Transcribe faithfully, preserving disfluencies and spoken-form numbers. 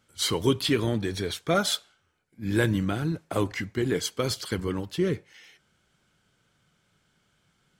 se retirant des espaces, l'animal a occupé l'espace très volontiers.